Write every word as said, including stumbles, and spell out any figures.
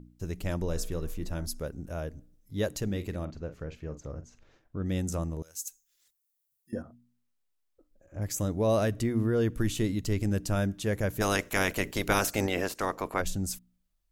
to the Campbell ice field a few times, but uh, yet to make it onto that fresh field. So it remains on the list. Yeah. Excellent. Well, I do really appreciate you taking the time, Jack. I feel like I could keep asking you historical questions